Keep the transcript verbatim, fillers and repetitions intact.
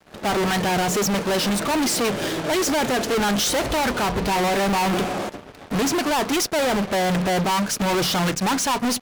Parlamentārās izmeklēšanas komisiju, lai izvērtētu finanšu sektoru kapitālo remontu. Izmeklēt iespējamu P N B bankas novešanu līdz maksātnes